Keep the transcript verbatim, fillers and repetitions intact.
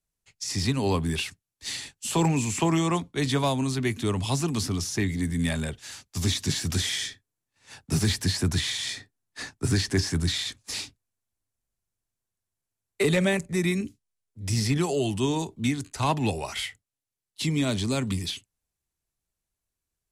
sizin olabilir. Sorumuzu soruyorum ve cevabınızı bekliyorum. Hazır mısınız sevgili dinleyenler? Dıdış dış dış. Dıdış dış dış. Dıdış dış dış. Elementlerin dizili olduğu bir tablo var. Kimyacılar bilir.